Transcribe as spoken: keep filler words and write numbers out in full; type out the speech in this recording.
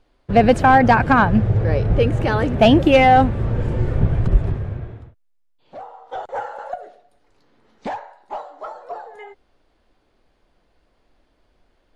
Vivitar dot com. Great. Thanks, Kelly. Thank you.